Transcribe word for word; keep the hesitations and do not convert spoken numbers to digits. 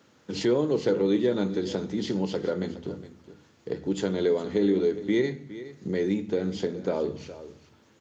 o se arrodillan ante el Santísimo Sacramento, escuchan el Evangelio de pie, meditan sentados.